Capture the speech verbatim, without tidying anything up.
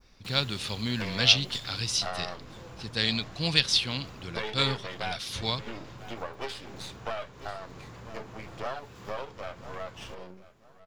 Cas de formule magique à réciter. C'est à une conversion de la peur à la foi.